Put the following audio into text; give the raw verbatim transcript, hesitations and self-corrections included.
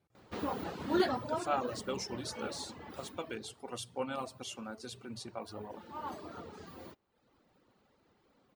Pel que fa a les veus solistes, els papers corresponen als personatges principals de l'obra.